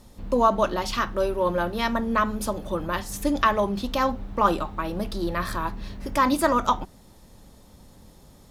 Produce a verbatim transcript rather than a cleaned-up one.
ตัวบทและฉากโดยรวมแล้วเนี่ยมันนำส่งผลมาซึ่งอารมณ์ที่แก้วปล่อยออกไปเมื่อกี้นะคะคือการที่จะลดออก